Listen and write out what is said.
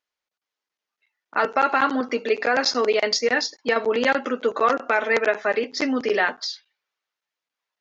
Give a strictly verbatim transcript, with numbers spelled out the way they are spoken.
El Papa multiplicà les audiències i abolia el protocol per rebre ferits i mutilats.